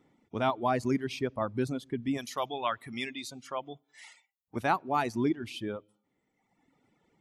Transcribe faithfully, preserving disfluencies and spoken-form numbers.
Without wise leadership, our business could be in trouble, our community's in trouble. Without wise leadership,